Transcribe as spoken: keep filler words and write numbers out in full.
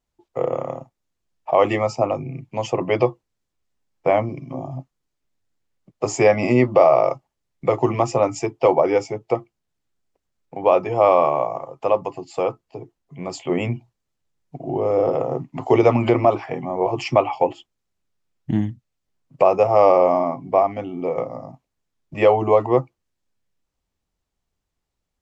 آه، حوالي مثلا اتناشر بيضة. فاهم؟ آه، بس يعني ايه ب- باكل مثلا ستة وبعديها ستة، وبعديها تلات بطاطسات مسلوقين، وكل ده من غير ملح، يعني ما بحطش ملح خالص. مم. بعدها بعمل، دي أول وجبة.